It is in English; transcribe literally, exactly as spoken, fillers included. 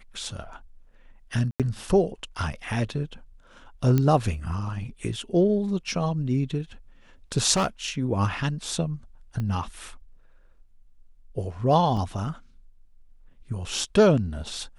sir, and in thought I added, a loving eye is all the charm needed, to such you are handsome enough. Or rather, your sternness